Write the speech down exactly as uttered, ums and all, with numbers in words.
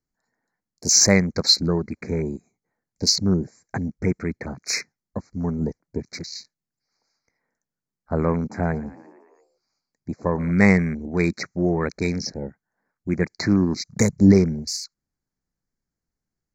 The scent of slow decay, the smooth and papery touch of moonlit beaches. A long time before men waged war against her with their tools, dead limbs,